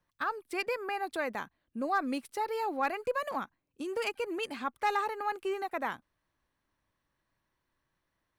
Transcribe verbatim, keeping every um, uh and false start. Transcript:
ᱟᱢ ᱪᱮᱫ ᱮᱢ ᱢᱮᱱ ᱚᱪᱚᱭᱮᱫᱟ ᱱᱚᱶᱟ ᱢᱤᱠᱥᱪᱟᱨ ᱨᱮᱭᱟᱜ ᱳᱣᱟᱨᱮᱱᱴᱤ ᱵᱟᱹᱱᱩᱜᱼᱟ ? ᱤᱧ ᱫᱚ ᱮᱠᱮᱱ ᱢᱤᱫ ᱦᱟᱯᱛᱟ ᱞᱟᱦᱟᱨᱮ ᱱᱚᱶᱟᱧ ᱠᱤᱨᱤᱧ ᱟᱠᱟᱫᱟ !